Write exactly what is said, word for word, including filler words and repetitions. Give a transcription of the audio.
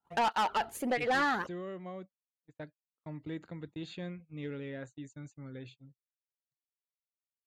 Uh, uh, uh, Cinderella. The tour mode is a complete competition, nearly a season simulation.